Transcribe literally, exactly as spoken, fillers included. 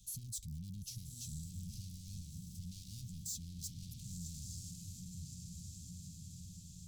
Ford's Community Church in Northern Colorado, the Advent series Life Comes In.